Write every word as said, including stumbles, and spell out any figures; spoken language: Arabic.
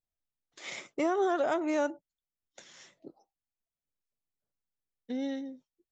يا نهار ابيض. مم.